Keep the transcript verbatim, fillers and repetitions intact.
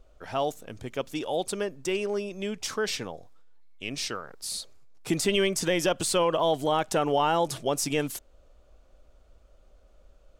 your health and pick up the ultimate daily nutritional insurance. Continuing today's episode of Locked on Wild, once again,